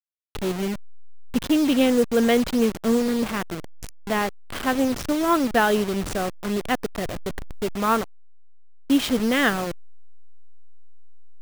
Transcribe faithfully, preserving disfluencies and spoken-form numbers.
The king began with lamenting his own unhappiness, that, having so long valued himself on the epithet of the perfect monarch, he should now